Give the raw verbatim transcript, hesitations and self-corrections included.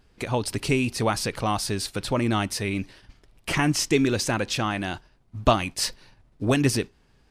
holds the key to asset classes for twenty nineteen. Can stimulus out of China bite? When does it